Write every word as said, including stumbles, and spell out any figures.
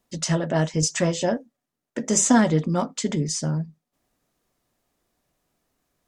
to tell about his treasure, but decided not to do so.